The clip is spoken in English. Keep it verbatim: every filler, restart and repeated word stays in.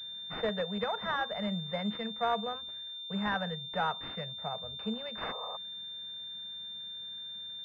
said that we don't have an invention problem, we have an adoption problem. Can you explain?